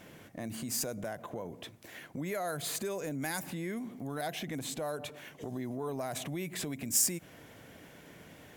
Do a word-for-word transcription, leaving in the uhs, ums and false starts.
And he said that quote. We are still in Matthew. We're actually going to start where we were last week so we can see